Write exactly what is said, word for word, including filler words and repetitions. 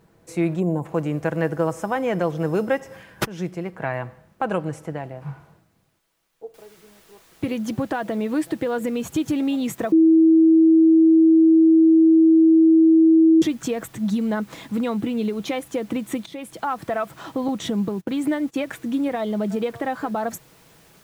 Гимна в ходе интернет-голосования должны выбрать жители края. Подробности далее. Перед депутатами выступила заместитель министра. Текст гимна. В нем приняли участие тридцать шесть авторов. Лучшим был признан текст генерального директора Хабаровска.